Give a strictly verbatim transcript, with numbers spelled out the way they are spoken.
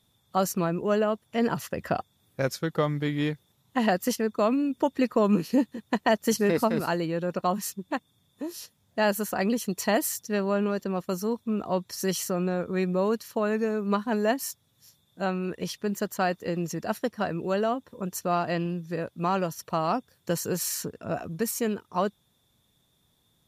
aus meinem Urlaub in Afrika. Herzlich willkommen, Biggie. Herzlich willkommen, Publikum. Herzlich willkommen alle hier da draußen. Ja, es ist eigentlich ein Test. Wir wollen heute mal versuchen, ob sich so eine Remote-Folge machen lässt. Ähm, ich bin zurzeit in Südafrika im Urlaub und zwar in Marloes Park. Das ist äh, ein bisschen out